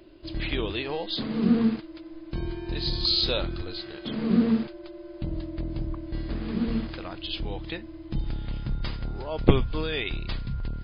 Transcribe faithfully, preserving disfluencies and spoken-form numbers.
It's purely awesome. This is a circle, isn't it? That I've just walked in? Probably.